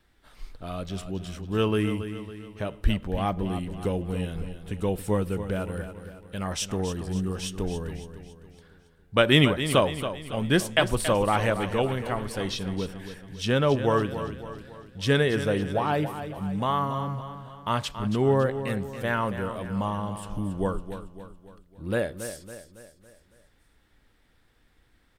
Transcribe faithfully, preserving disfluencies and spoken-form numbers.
Uh, just will just really help people, I believe, go win, to go further, better in our stories, in your story. But anyway, so, so on this episode, I have a go-in conversation with Jenna Worthy. Jenna is a wife, a mom, entrepreneur, and founder of Moms Who Work. Let's